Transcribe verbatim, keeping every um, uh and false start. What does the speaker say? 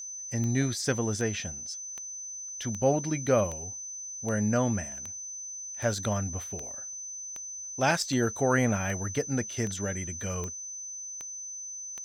in new civilizations, to boldly go where no man has gone before. Last year, Corey and I were getting the kids ready to go